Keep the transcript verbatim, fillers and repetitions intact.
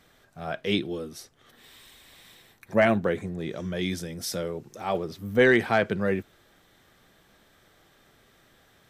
Uh, eight was groundbreakingly amazing, so I was very hyped and ready.